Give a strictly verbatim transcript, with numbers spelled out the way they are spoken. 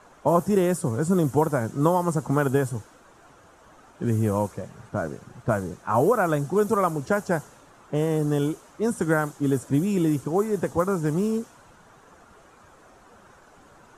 Oh, tire eso, eso no importa, no vamos a comer de eso. Y dije, ok, está bien, está bien. Ahora la encuentro a la muchacha en el Instagram y le escribí y le dije, oye, ¿te acuerdas de mí?